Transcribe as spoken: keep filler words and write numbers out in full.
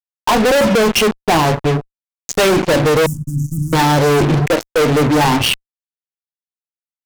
avrebbe accettato senza però consegnare il castello di Ascia.